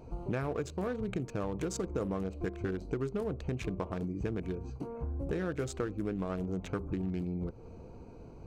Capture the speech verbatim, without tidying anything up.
Now, as far as we can tell, just like the Among Us pictures, there was no intention behind these images. They are just our human minds interpreting meaning with